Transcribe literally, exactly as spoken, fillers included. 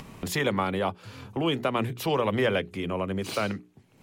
silmään ja luin tämän suurella mielenkiinnolla, nimittäin